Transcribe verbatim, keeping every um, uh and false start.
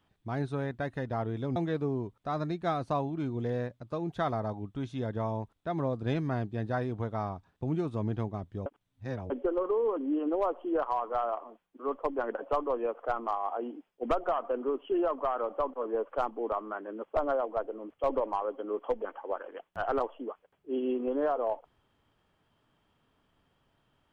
မိုင်းဆွဲတိုက်ခိုက်တာတွေလုပ်ခဲ့သို့သာသနိကအဆောက်အဦတွေကိုလည်းအသုံးချလာတာကိုတွေ့ရှိရကြောင်းတပ်မတော်သတင်းမှန်ပြန်ကြားရေးအဖွဲ့ကဗိုလ်မှူးချုပ်ဇော်မင်းထွန်းကပြောဟဲ့လားကျွန်တော်တို့ရင်တော့ရှိရဟာကတို့ထုတ်ပြန်ကြတာကြောက်တော်ရဲစခန်းမှာအဲဒီဘက်ကကျွန်တော်ရှစ်ယောက်ကတော့ကြောက်တော်ရဲစခန်းပို့တာမှန်တယ်၂၅ယောက်ကကျွန်တော်ကြောက်တော်မှာပဲကျွန်တော်ထုတ်ပြန်ထားပါတယ်ဗျအဲ့လောက်ရှိပါတယ်အေးနည်းနည်းကတော့